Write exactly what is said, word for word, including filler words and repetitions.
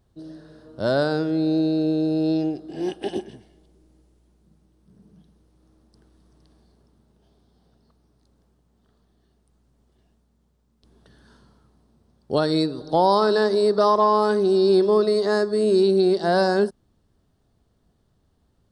آمين. وإذ قال إبراهيم لأبيه آزر